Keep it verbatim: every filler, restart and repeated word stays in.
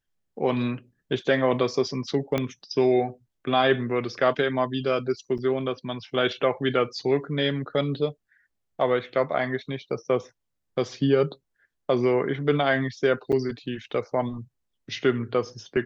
Und ich denke auch, dass das in Zukunft so bleiben wird. Es gab ja immer wieder Diskussionen, dass man es vielleicht auch wieder zurücknehmen könnte. Aber ich glaube eigentlich nicht, dass das passiert. Also ich bin eigentlich sehr positiv davon bestimmt, dass es